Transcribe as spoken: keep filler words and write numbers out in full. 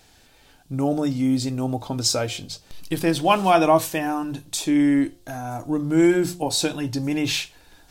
normally use in normal conversations. If there's one way that I've found to uh, remove or certainly diminish